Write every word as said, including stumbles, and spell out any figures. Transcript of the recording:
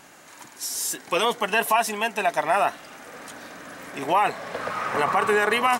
podemos perder fácilmente la carnada. Igual, en la parte de arriba